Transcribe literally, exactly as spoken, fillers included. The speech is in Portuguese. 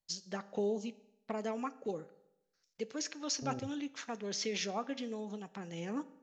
da couve para dar uma cor. Depois que você bateu no liquidificador, você joga de novo na panela